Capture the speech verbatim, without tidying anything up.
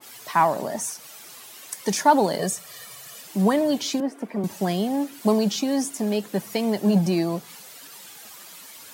powerless. The trouble is, when we choose to complain, when we choose to make the thing that we do